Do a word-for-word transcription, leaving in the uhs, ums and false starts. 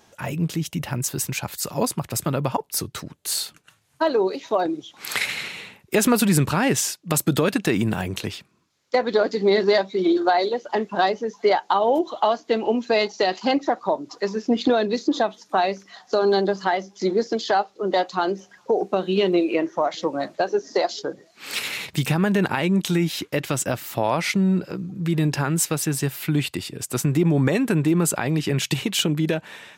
eigentlich die Tanzwissenschaft so ausmacht, was man da überhaupt so tut. Hallo, ich freue mich. Erstmal zu diesem Preis. Was bedeutet der Ihnen eigentlich? Der bedeutet mir sehr viel, weil es ein Preis ist, der auch aus dem Umfeld der Tänzer kommt. Es ist nicht nur ein Wissenschaftspreis, sondern das heißt, die Wissenschaft und der Tanz kooperieren in ihren Forschungen. Das ist sehr schön. Wie kann man denn eigentlich etwas erforschen wie den Tanz, was ja sehr flüchtig ist? Dass in dem Moment, in dem es eigentlich entsteht, schon wieder